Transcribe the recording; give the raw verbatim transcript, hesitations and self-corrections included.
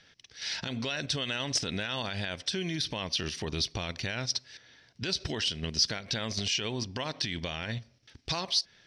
I'm glad to announce that now I have two new sponsors for this podcast. This portion of the Scott Townsend Show is brought to you by Pops.